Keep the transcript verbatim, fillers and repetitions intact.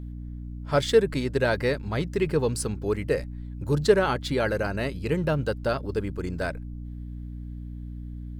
ஹர்ஷருக்கு எதிராக மைத்திரக வம்சம் போரிட குர்ஜரா ஆட்சியாளரான இரண்டாம் தத்தா உதவி புரிந்தார்.